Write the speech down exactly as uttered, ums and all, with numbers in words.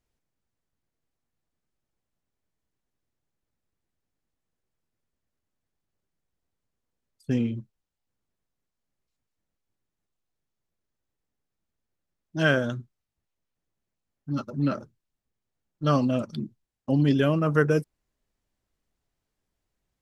Sim. É, na- na- não, na, um milhão, na verdade,